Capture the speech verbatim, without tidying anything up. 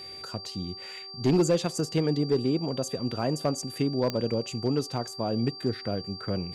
Demokratie. Dem Gesellschaftssystem, in dem wir leben und das wir am dreiundzwanzigsten Februar bei der deutschen Bundestagswahl mitgestalten können.